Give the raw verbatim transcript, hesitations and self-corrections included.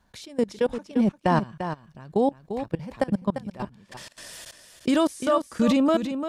확신 의지를 확인했다라고 답을 했다는 겁니다. 이로써 그림은